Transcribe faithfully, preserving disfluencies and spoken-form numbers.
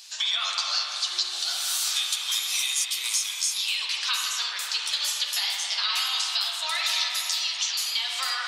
Me up. The claim is reasonable now. And to win his cases. You concocted some ridiculous defense, and I almost fell for it, but you can never